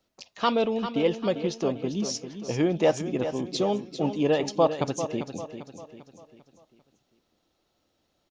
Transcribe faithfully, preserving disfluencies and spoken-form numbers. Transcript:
Kamerun, die Elfenbeinküste und Belize erhöhen derzeit ihre Produktion und ihre Exportkapazitäten.